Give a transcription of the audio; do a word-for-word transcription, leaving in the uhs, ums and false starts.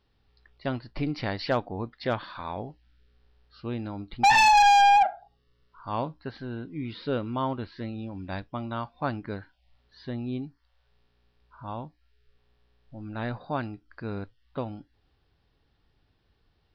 这样子听起来效果会比较好。所以呢，我们听看，好，这是预设猫的声音，我们来帮它换个声音。好，我们来换个动。